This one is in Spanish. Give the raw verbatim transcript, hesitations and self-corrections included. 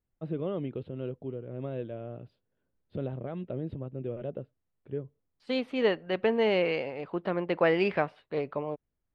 Más económicos son los coolers, además de las... Son las RAM, también son bastante baratas, creo. Sí, sí, de- depende eh, justamente cuál elijas. Que como